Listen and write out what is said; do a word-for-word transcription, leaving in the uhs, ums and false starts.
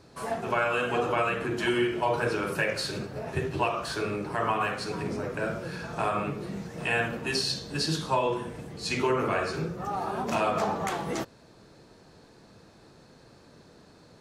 The violin, what the violin could do, all kinds of effects and pit plucks and harmonics and things like that. Um, and this this is called Zigeunerweisen. Um,